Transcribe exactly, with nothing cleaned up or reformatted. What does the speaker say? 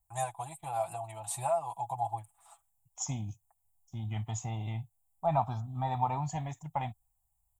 ¿Venía del colegio a la, la universidad o, o cómo fue? Sí, sí, yo empecé, bueno, pues me demoré un semestre para empezar